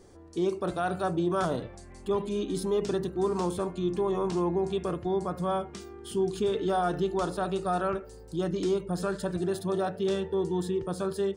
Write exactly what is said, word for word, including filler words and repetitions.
एक प्रकार का बीमा है, क्योंकि इसमें प्रतिकूल मौसम, कीटों एवं रोगों की प्रकोप अथवा सूखे या अधिक वर्षा के कारण यदि एक फसल क्षतिग्रस्त हो जाती है तो दूसरी फसल से